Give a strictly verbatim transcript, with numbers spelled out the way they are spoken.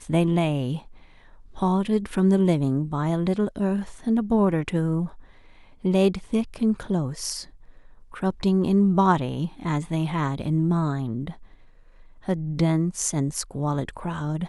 they lay, parted from the living by a little earth and a board or two, laid thick and close, corrupting in body as they had in mind. A dense and squalid crowd,